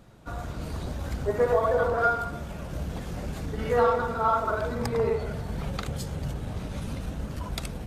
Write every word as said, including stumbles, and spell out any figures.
इथे पोहोचल्यानंतर तिथे आपण रद्दी